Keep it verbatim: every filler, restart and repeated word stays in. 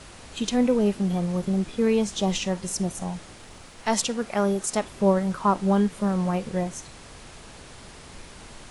She turned away from him with an imperious gesture of dismissal. Esterbrook Elliott stepped forward and caught one firm white wrist.